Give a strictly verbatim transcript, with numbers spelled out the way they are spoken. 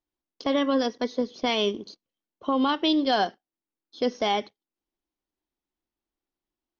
Jenny was expecting change. "Pull my finger," she said.